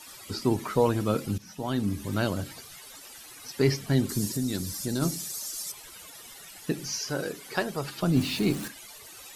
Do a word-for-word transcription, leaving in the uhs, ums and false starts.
was still crawling about in slime when I left. Space-time continuum, you know? It's uh, kind of a funny shape.